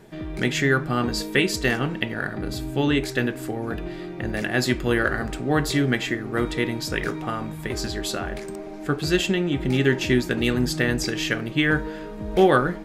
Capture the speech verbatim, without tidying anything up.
Make sure your palm is face down and your arm is fully extended forward, and then as you pull your arm towards you, make sure you're rotating so that your palm faces your side. For positioning, you can either choose the kneeling stance as shown here, or